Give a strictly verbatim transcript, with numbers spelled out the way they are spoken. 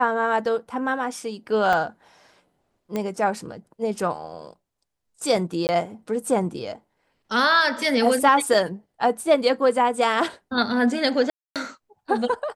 爸爸妈妈都，他妈妈是一个那个叫什么那种间谍，不是间谍啊，间谍过家，，assassin，呃，间谍过家家。嗯嗯，间谍过家，好吧。